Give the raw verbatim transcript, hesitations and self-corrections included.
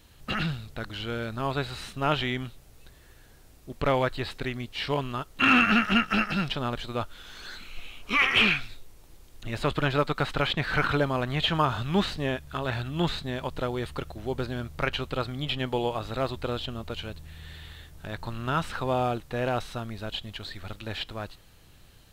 Takže naozaj sa snažím upravovať tie streamy čo na... čo najlepšie to dá. Ja sa ospravedlňujem, že táto strašne chrchlem, ale niečo ma hnusne, ale hnusne otravuje v krku. Vôbec neviem prečo, teraz mi nič nebolo a zrazu teraz začnem natáčať. A ako naschváľ, teraz sa mi začne čosi v hrdle štvať.